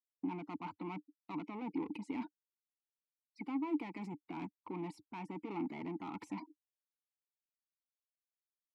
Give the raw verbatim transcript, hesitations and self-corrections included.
nämä tapahtumat ovat olleet julkisia. Sitä on vaikea käsittää, kunnes pääsee tilanteiden taakse.